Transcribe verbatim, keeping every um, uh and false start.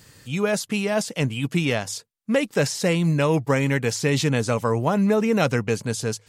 U S P S and U P S. Make the same no-brainer decision as over one million other businesses